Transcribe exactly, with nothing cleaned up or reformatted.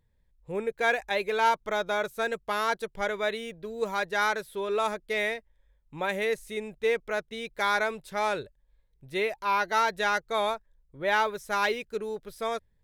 हुनकर अगिला प्रदर्शन पाँच फरवरी दू हजार सोलहकेँ महेशिन्ते प्रतिकारम छल, जे आगाँ जा कऽ व्यावसायिक रूपसँ